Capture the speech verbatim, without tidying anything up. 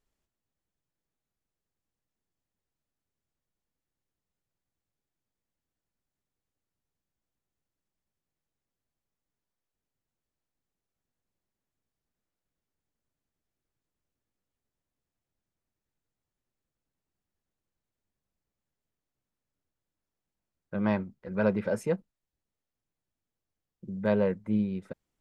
تمام، البلد دي في آسيا؟ البلد دي في